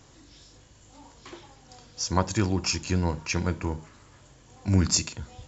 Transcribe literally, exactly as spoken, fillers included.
смотри лучше кино чем это мультики